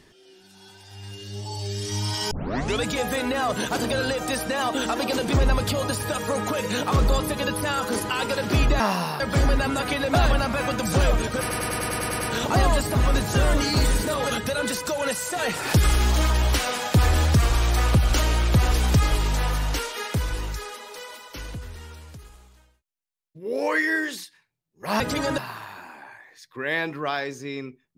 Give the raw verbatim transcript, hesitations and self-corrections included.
Gonna give in now, I think gonna live this now. I'm gonna be when I'ma kill this stuff real quick. I'ma go take it to town, cause I gotta be down. Every when I'm knocking them out when I'm back with the will. I am just up on the journey, you just know that I'm just going to say. Warriors Rise. Grand Rising